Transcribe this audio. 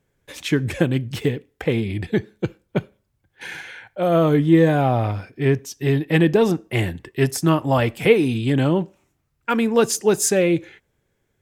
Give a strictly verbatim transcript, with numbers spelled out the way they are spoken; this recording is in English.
that you're going to get paid. Oh, uh, yeah. It's it, and it doesn't end. It's not like, hey, you know, I mean, let's let's say